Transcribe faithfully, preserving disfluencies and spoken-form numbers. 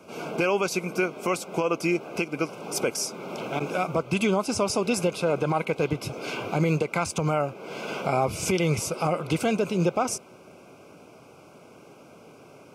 They're always checking the first quality technical specs. And, uh, but did you notice also this, that uh, the market a bit, I mean, the customer uh, feelings are different than in the past?